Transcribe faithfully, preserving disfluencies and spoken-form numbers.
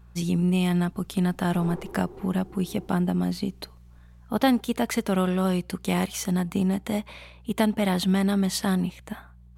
Σγυμνίαν από εκείνα τα αρωματικά πουρα που είχε πάντα μαζί του. Όταν κοίταξε το ρολόι του και άρχισε να ντύνεται, ήταν περασμένα μεσάνυχτα.